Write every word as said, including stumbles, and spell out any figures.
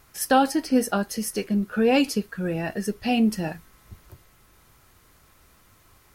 Started his artistic and creative career as a painter.